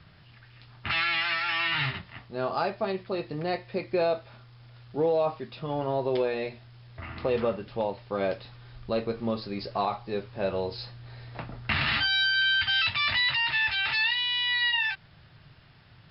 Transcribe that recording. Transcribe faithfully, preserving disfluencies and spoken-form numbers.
Now I find to play with the neck pickup, roll off your tone all the way, play above the twelfth fret, like with most of these octave pedals.